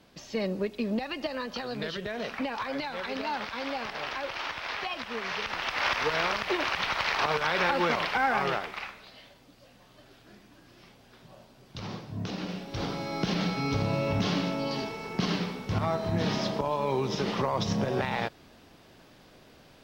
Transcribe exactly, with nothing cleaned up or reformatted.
Sin, which you've never done on television. I've never done it. No, I know, I know, I know. I beg you to do it. Well, all right, I okay, will. All right. All right. Darkness falls across the land.